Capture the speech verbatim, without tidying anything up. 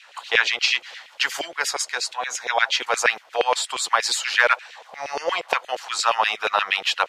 porque a gente divulga essas questões relativas a impostos, mas isso gera muita confusão ainda na mente da